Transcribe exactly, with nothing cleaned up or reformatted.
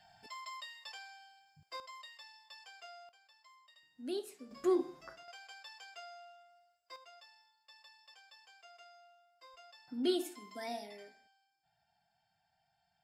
B is for book. B is for bear.